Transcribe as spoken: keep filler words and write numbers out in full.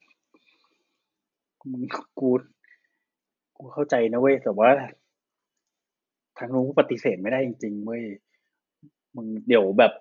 มึงกูกูเข้าใจนะเว้ยแต่ว่าทางนู้นปฏิเสธไม่ได้จริงๆเว้ยมึงเดี๋ยวแบบ